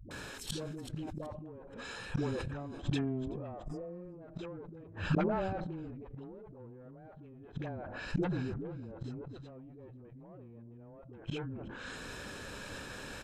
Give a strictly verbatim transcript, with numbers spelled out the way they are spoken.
Definitely keep up with when it comes to uh, flowing, that sort of thing. I'm not asking you to get political here. I'm asking you to just kind of, this is your business, and this is how you guys make money, and you know what, there's certain